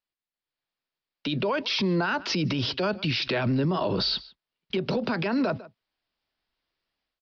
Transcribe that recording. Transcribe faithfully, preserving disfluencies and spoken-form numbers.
Die deutschen Nazi-Dichter, die sterben nimmer aus. Ihr Propaganda